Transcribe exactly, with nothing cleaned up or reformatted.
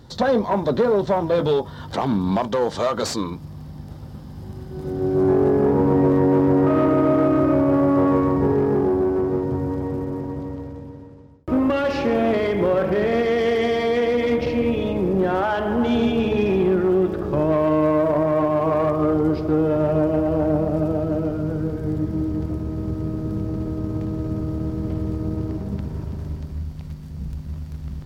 It's time on the Gael Phone label from Murdo Ferguson.